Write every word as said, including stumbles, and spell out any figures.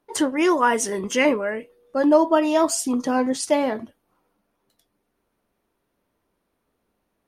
I tried to realize it in January, but nobody else seemed to understand.